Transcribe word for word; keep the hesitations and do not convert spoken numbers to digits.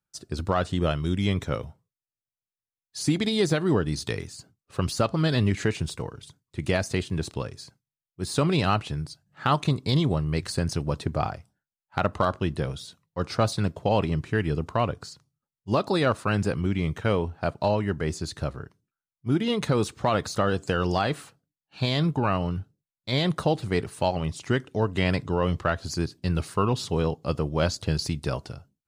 is brought to you by Moody and Co. C B D is everywhere these days, from supplement and nutrition stores to gas station displays. With so many options, how can anyone make sense of what to buy, how to properly dose, or trust in the quality and purity of their products? Luckily, our friends at Moody and Co. have all your bases covered. Moody and Co.'s products start at their life, hand-grown, and cultivated following strict organic growing practices in the fertile soil of the West Tennessee Delta.